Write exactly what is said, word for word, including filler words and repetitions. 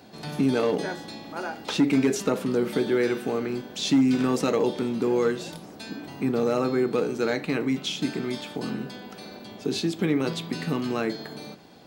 You know, she can get stuff from the refrigerator for me. She knows how to open doors. You know, the elevator buttons that I can't reach, she can reach for me. So she's pretty much become like